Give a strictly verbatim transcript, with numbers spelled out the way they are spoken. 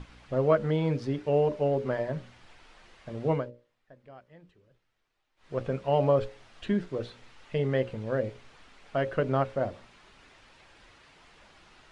by what means the old, old man and woman had got into it with an almost toothless haymaking rate, I could not fathom.